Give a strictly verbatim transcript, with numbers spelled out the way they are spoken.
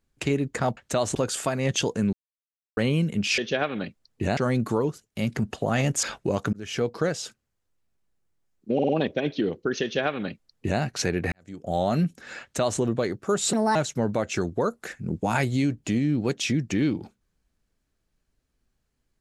comp Teleflex Financial in Rain. Appreciate you having me. Yeah. Ensuring growth and compliance. Welcome to the show, Chris. Morning. Thank you. Appreciate you having me. Yeah, excited to have you on. Tell us a little bit about your personal life, more about your work, and why you do what you do.